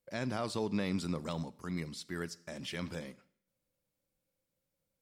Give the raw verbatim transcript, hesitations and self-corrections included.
and household names in the realm of premium spirits and champagne.